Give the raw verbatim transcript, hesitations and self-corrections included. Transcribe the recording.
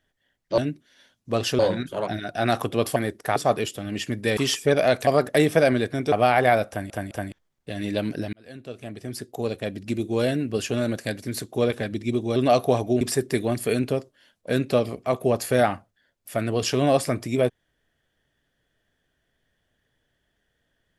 طبعا اه برشلونه. بصراحه. انا انا كنت بدفع يعني كعصعد قشطه، انا مش متضايق، مفيش فرقه خرج اي فرقه من الاثنين تلعب عالي على الثانيه تانية تانية. يعني لما لما الانتر كانت بتمسك كوره كانت بتجيب اجوان، برشلونه لما كانت بتمسك كوره كانت بتجيب اجوان. برشلونه اقوى هجوم بيجيب ست اجوان في انتر، انتر اقوى دفاع. فان برشلونه اصلا تجيب